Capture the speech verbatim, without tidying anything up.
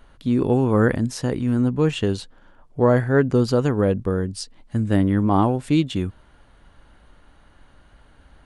you over and set you in the bushes, where I heard those other red birds, and then your ma will feed you."